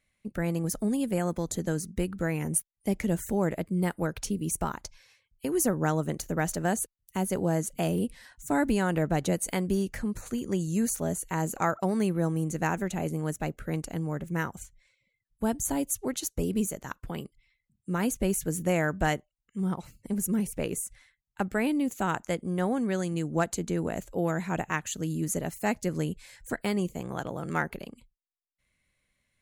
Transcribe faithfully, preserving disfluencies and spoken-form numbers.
Branding was only available to those big brands that could afford a network T V spot. It was irrelevant to the rest of us, as it was A, far beyond our budgets, and B, completely useless as our only real means of advertising was by print and word of mouth. Websites were just babies at that point. MySpace was there, but, well, it was MySpace. A brand new thought that no one really knew what to do with or how to actually use it effectively for anything, let alone marketing.